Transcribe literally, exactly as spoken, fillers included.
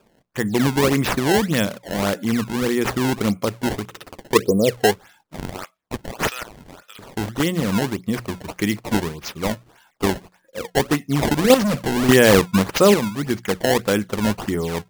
как бы мы говорим сегодня, и, например, если утром подпишут кто-то наше рассуждения могут несколько скорректироваться, да? То есть это несерьезно повлияет, но в целом будет какая-то альтернатива. Вот